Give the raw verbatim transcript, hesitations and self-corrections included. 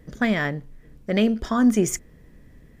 plan, the name Ponzi scheme